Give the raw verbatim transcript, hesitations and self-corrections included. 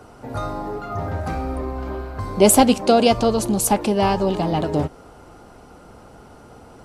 De esa victoria a todos nos ha quedado el galardón.